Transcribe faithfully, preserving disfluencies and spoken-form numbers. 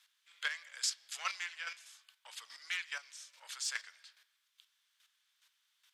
bang as one millionth of a millionth of a second.